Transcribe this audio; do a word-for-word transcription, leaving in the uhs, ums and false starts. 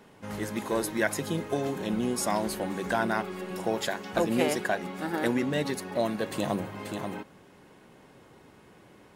is because we are taking old and new sounds from the Ghana culture as okay. musically, uh-huh. and we merge it on the piano. Piano.